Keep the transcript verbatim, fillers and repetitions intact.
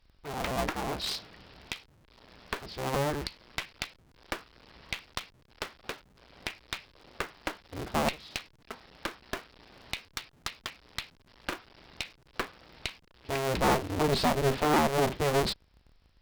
like this. That's all right. one seventy-five